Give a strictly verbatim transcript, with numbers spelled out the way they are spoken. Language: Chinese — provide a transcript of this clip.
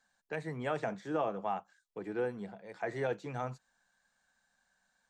但是你要想知道的话，我觉得你还还是要经常